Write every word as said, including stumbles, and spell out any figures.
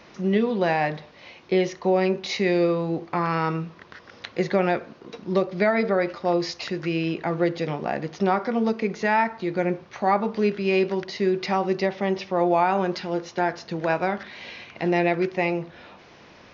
new lead is going to um, is going to look very, very close to the original lead. It's not going to look exact. You're going to probably be able to tell the difference for a while until it starts to weather, and then everything